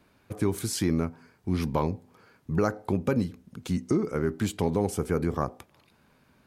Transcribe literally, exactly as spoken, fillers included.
et Officine, Wishbone, Black Company, qui eux avaient plus tendance à faire du rap.